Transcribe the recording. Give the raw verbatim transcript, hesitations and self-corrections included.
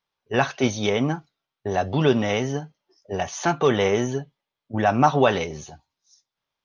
l'artésienne, la boulonnaise, la saint-paulaise ou la maroillaise.